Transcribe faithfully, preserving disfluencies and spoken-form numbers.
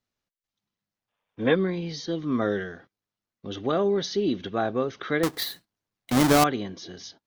Memories of Murder was well received by both critics and audiences.